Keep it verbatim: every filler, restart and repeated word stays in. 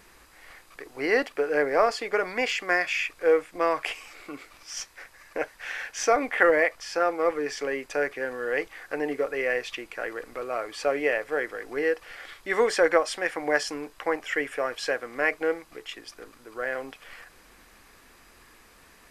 A bit weird, but there we are. So you've got a mishmash of markings. Some correct, some obviously Tokyo Marui, and then you've got the A S G K written below. So yeah, very, very weird. You've also got Smith and Wesson point three five seven Magnum, which is the, the round.